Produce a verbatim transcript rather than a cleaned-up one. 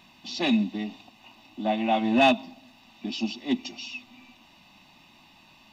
presente la gravedad de sus hechos.